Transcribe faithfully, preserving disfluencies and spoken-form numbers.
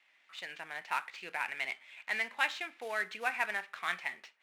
questions I'm going to talk to you about in a minute. And then question four, do I have enough content?